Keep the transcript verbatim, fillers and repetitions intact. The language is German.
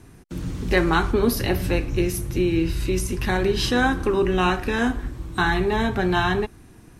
Der Magnus-Effekt ist die physikalische Grundlage einer Banane.